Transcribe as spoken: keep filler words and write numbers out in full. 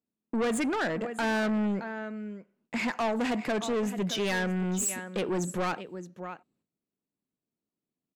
was ignored. Was um, um, all the head coaches, the, the head G Ms, coaches, the G Ms, it was brought, it was brought.